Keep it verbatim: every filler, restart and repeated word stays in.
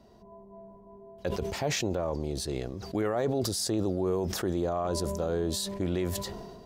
At the Passchendaele Museum, we are able to see the world through the eyes of those who lived